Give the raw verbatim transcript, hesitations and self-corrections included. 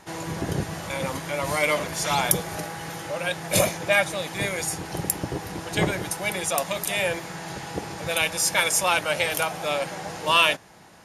and I'm, and I'm right over the side. And what I naturally do is, particularly if it's windy, is I'll hook in, and then I just kind of slide my hand up the line.